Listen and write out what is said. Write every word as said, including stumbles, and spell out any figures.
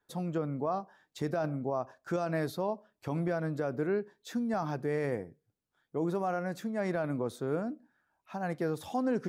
성전과 제단과 그 안에서 경배하는 자들을 측량하되, 여기서 말하는 측량이라는 것은 하나님께서 선을